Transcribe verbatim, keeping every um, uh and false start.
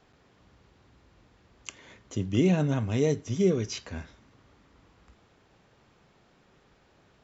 тебе она моя девочка